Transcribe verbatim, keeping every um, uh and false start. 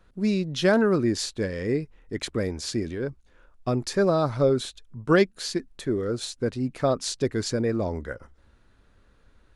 "We generally stay," explained Celia, "until our host breaks it to us that he can't stick us any longer."